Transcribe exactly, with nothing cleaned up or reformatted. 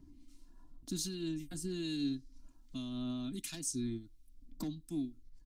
就是但是呃一开始公布